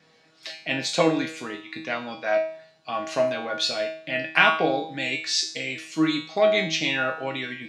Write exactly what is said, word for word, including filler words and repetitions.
And it's totally free. You can download that um, from their website. And Apple makes a free plug-in chainer audio